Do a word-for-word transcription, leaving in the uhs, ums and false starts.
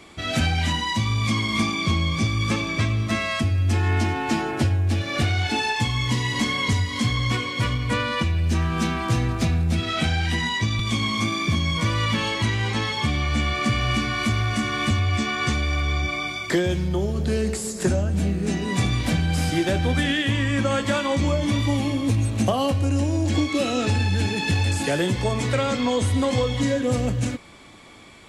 Qué noche extrañe, si de tu vida ya no vuelvo a preocuparme, si al encontrarnos no volviera